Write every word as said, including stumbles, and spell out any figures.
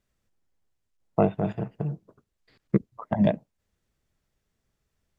はいはいはいはい。なんか